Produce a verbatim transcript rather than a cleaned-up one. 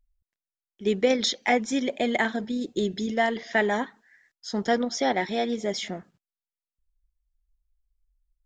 Les Belges Adil El Harbi et Bilal Fallah sont annoncés à la réalisation.